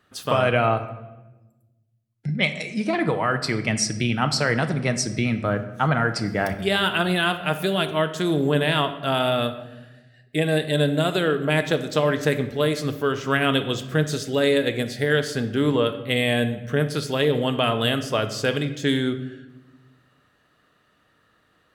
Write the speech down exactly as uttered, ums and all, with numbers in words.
It's fine. But, uh, man, you got to go R two against Sabine. I'm sorry, nothing against Sabine, but I'm an R two guy. Yeah, I mean, I, I feel like R two will win out. Uh, in a in another matchup that's already taken place in the first round, it was Princess Leia against Hera Syndulla, and Princess Leia won by a landslide, seventy-two